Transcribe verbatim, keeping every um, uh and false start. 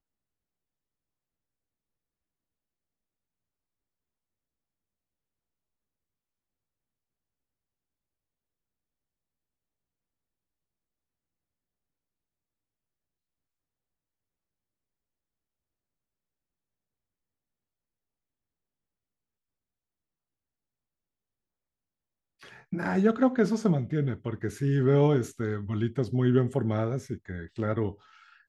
Nah, yo creo que eso se mantiene, porque sí veo este, bolitas muy bien formadas y que, claro,